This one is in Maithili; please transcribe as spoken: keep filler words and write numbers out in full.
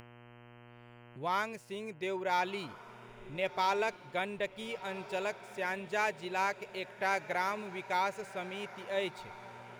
वाङसिङ देउराली नेपालक गण्डकी अञ्चलक स्याङ्जा जिलाक एकटा ग्राम विकास समिति अछि।